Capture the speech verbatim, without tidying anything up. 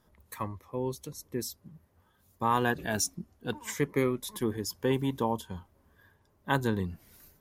composed this ballad as a tribute to his baby daughter, Adeline.